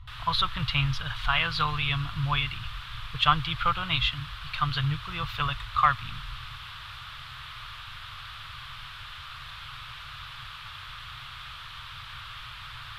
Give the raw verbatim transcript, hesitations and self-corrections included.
also contains a thiazolium moiety, which on deprotonation becomes a nucleophilic carbene.